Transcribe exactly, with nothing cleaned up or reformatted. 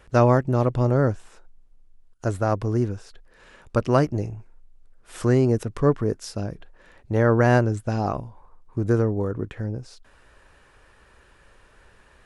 Thou art not upon earth, as thou believest, but lightning, fleeing its appropriate sight, ne'er ran as thou, who thitherward returnest.